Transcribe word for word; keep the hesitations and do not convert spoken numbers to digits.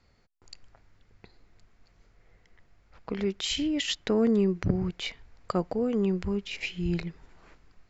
включи что нибудь какой нибудь фильм